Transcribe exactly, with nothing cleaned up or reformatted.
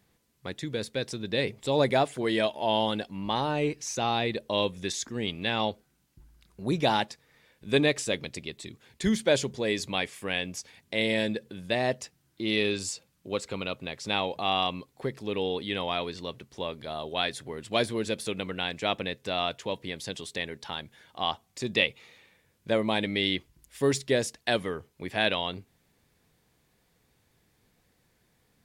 my two best bets of the day. That's all I got for you on my side of the screen. Now, we got the next segment to get to. Two special plays, my friends, and that is what's coming up next. Now, um, quick little, you know, I always love to plug uh, Wise Words. Wise Words episode number nine, dropping at uh, twelve p.m. Central Standard Time uh, today. That reminded me, first guest ever we've had on.